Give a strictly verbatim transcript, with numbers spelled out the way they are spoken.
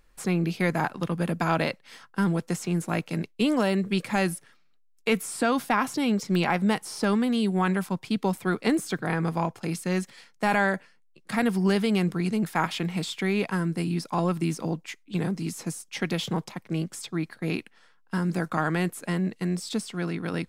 Fascinating to hear that a little bit about it, um, what the scene's like in England, because it's so fascinating to me. I've met so many wonderful people through Instagram, of all places, that are kind of living and breathing fashion history. Um, they use all of these old, you know, these his traditional techniques to recreate um, their garments. And, and it's just really, really